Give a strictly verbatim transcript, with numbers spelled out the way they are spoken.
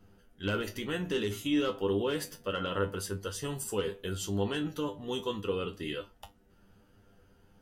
La vestimenta elegida por West para la representación fue, en su momento, muy controvertida.